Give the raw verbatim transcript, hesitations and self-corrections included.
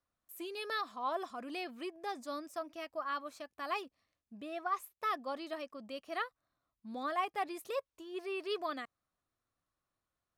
Cinema हलहरूले वृद्ध जनसङ्ख्याको आवश्यकतालाई बेवास्ता गरिरहेको देखेर मलाई त रिसले तिरिरि बनायो।